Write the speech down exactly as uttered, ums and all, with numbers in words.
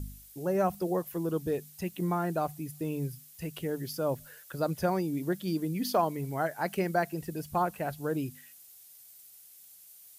lay off the work for a little bit, take your mind off these things, take care of yourself. Because I'm telling you, Ricky, even you saw me more. I, I came back into this podcast ready